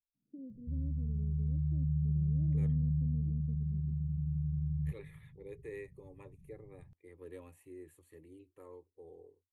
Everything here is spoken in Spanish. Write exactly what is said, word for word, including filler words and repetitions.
Sí, utilizamos el de derecha e izquierda. Yo la verdad Claro, no sé muy bien qué significa. claro, pero este es como más de izquierda, que podríamos decir socialista o, o